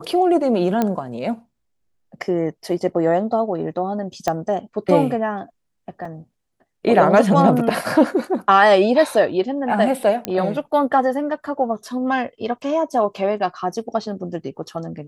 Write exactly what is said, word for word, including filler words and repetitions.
키홀리데이면 일하는 거 아니에요? 그, 저 이제 뭐 여행도 하고 일도 하는 비자인데, 보통 네. 그냥 약간, 뭐 일 안 하셨나 보다. 영주권, 아, 예, 일했어요. 아, 일했는데, 했어요? 이 네. 영주권까지 생각하고 막 정말 이렇게 해야지 하고 계획을 가지고 가시는 분들도 있고, 저는 그냥